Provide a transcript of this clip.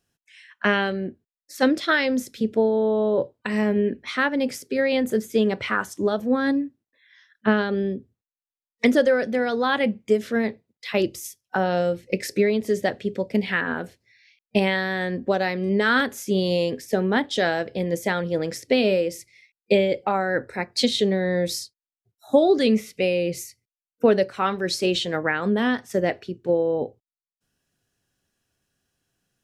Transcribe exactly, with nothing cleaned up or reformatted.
Um, sometimes people um, have an experience of seeing a past loved one. Um, and so there are, there are a lot of different types of experiences that people can have. And what I'm not seeing so much of in the sound healing space, it are practitioners holding space for the conversation around that so that people